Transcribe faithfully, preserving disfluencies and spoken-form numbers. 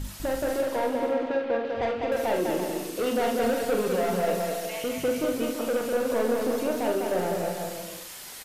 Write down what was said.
সাইকেলে পালিয়ে এই বাজারে ছড়িয়ে দেওয়া হয়। এই শেষে বৃক্ষরোপণ কর্মসূচিও পালন করা হয়।